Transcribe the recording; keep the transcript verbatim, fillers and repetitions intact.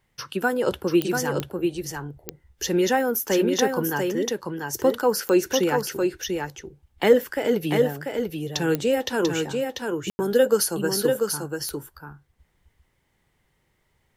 Poszukiwanie odpowiedzi, odpowiedzi w zamku. Przemierzając tajemnicze komnaty, tajemnicze komnaty, spotkał swoich spotkał przyjaciół. Swoich przyjaciół. Elfkę Elwirę, Elfkę Elwirę, czarodzieja Czarusia, czarodzieja Czarusia, mądrego sowę, mądrego sówka.